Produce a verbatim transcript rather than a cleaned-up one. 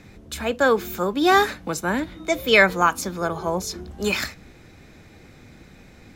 Trypophobia? What's that? The fear of lots of little holes. Yeah.